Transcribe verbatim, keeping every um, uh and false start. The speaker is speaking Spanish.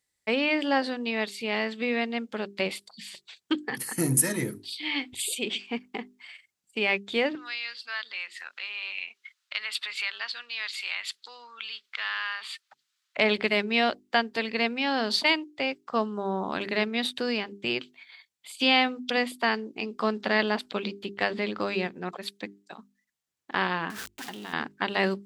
país, las universidades viven en protestas. ¿En serio? Sí, sí, aquí es muy usual eso. Eh, en especial las universidades públicas, el gremio, tanto el gremio docente como el gremio estudiantil, siempre están en contra de las políticas del gobierno respecto a, a la, a la educación.